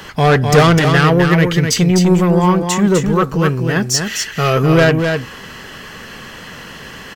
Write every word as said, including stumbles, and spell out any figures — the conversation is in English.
are done, done, and now and we're going to continue, continue moving along to the Brooklyn, Brooklyn Nets, Nets uh, who uh, had... Who had